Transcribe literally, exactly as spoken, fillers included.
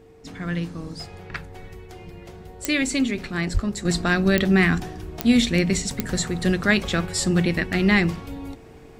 Paralegals. Serious injury clients come to us by word of mouth. Usually this is because we've done a great job for somebody that they know.